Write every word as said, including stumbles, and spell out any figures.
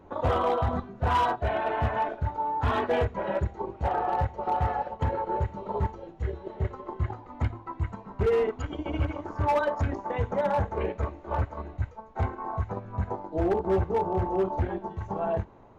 Oh, oh, oh, oh, Dieu d'Israël.